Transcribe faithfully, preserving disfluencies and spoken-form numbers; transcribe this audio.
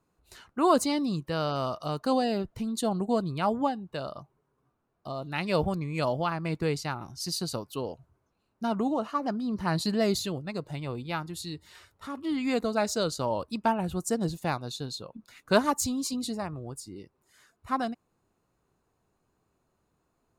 如果今天你的呃各位听众，如果你要问的呃男友或女友或暧昧对象是射手座，那如果他的命盘是类似我那个朋友一样，就是他日月都在射手，一般来说真的是非常的射手，可是他金星是在摩羯，他的那